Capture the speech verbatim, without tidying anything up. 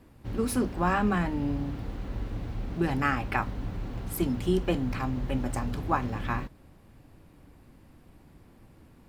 รู้สึกว่ามันเบื่อหน่ายกับสิ่งที่เป็นทำเป็นประจำทุกวันเหรอคะ